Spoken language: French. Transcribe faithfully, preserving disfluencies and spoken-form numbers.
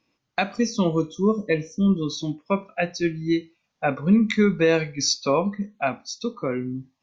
Après son retour, elle fonde son propre atelier à Brunkebergstorg à Stockholm.